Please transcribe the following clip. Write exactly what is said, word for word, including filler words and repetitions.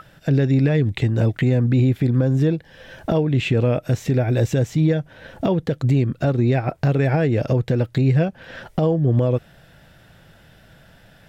الذي لا يمكن القيام به في المنزل أو لشراء السلع الأساسية أو تقديم الرعاية أو تلقيها أو ممارسة